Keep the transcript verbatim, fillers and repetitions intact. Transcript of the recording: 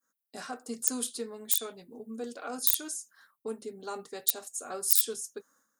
Er hat die Zustimmung schon im Umweltausschuss und im Landwirtschaftsausschuss bekommen.